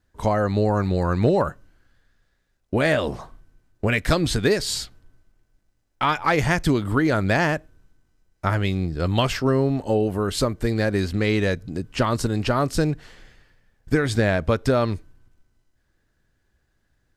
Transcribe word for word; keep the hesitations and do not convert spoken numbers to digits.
require more and more and more. Well, when it comes to this, I, I had to agree on that. I mean, a mushroom over something that is made at Johnson and Johnson, there's that. But um,